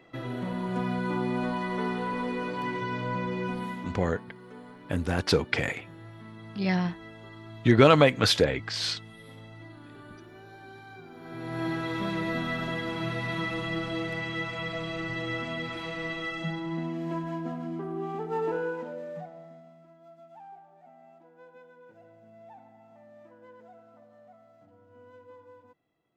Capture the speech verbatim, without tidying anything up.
Part, and that's okay. Yeah. You're going to make mistakes.